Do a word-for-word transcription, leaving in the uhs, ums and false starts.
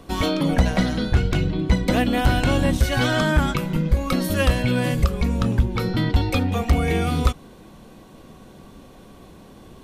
Ganalo lesha